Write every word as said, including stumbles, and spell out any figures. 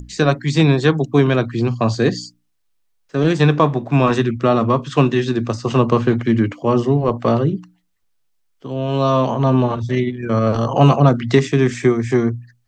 C'est la cuisine. J'ai beaucoup aimé la cuisine française. C'est vrai que je n'ai pas beaucoup mangé de plats là-bas, puisqu'on était juste des passages, on n'a pas fait plus de trois jours à Paris. On a, on a mangé, euh, on a, on habitait chez le, chez, chez,